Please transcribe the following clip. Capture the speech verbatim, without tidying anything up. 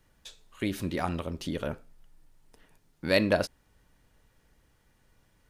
riefen die anderen Tiere. Wenn das